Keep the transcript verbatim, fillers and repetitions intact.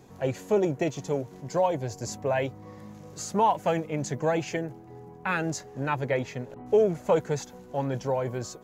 a fully digital driver's display, smartphone integration and navigation, all focused on the driver's